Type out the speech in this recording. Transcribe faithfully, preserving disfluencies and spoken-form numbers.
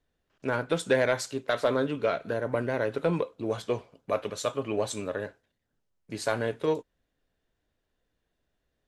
Nah, terus daerah sekitar sana juga, daerah bandara itu kan be- luas tuh, Batu Besar tuh luas sebenarnya. Di sana itu